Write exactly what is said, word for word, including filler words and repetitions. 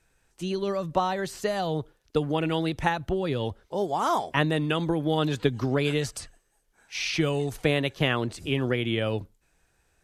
dealer of buy or sell, the one and only Pat Boyle. Oh, wow. And then number one is the greatest show fan account in radio,